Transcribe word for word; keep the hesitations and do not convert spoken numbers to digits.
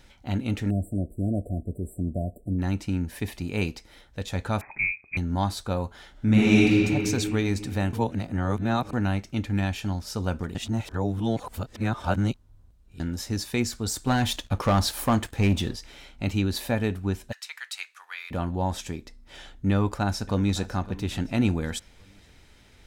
an international piano competition back in nineteen fifty-eight that Tchaikovsky in Moscow made Texas-raised Van Vogten an overnight international celebrity. His face was splashed across front pages, and he was feted with a ticker tape parade on Wall Street. No classical music competition anywhere